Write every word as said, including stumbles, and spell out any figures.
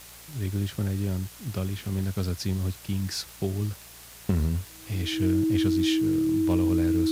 végül is van egy olyan dal is, aminek az a címe, hogy King's Fall, uh-huh. és, és az is valahol erről